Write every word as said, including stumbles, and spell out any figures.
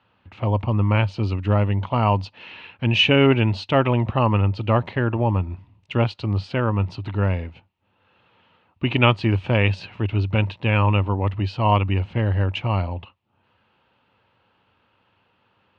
It fell upon the masses of driving clouds, and showed in startling prominence a dark-haired woman, dressed in the cerements of the grave. We could not see the face, for it was bent down over what we saw to be a fair-haired child.